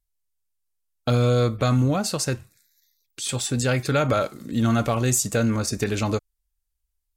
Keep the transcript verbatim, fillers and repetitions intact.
Euh, bah moi sur cette sur ce direct là, bah il en a parlé, Citan, moi c'était Legend of